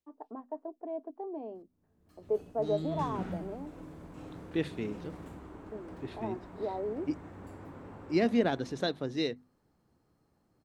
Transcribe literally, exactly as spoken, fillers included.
marca- marcação preta também. Eu teve que fazer a virada, Hum, né? perfeito, Sim. Ah, perfeito. e aí? E, e a virada, você sabe fazer?